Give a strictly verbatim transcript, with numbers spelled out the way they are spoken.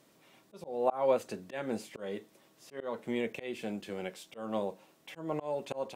This will allow us to demonstrate serial communication to an external terminal, teletype